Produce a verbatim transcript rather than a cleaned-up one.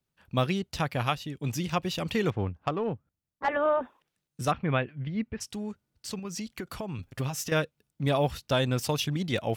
Marie Takahashi und sie habe ich am Telefon. Hallo. Hallo. Sag mir mal, wie bist du zur Musik gekommen? Du hast ja mir auch deine Social Media auf